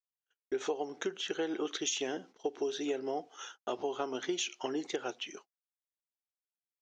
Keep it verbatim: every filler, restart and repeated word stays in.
Le Forum culturel autrichien propose également un programme riche en littérature.